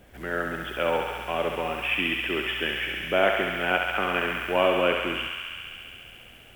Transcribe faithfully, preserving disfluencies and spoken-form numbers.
Merriman's elk, Audubon sheep to extinction. Back in that time, wildlife was